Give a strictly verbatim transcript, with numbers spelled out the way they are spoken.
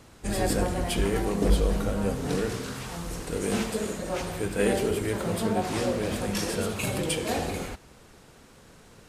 Budget, wo man sagen kann, jawohl, da wird für das, was wir konsolidieren, wird es nicht gesamte Budget.